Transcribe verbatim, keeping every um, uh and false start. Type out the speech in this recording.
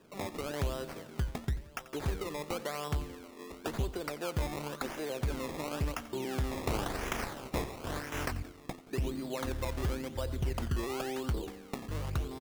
The way you want your body and your body get it roll.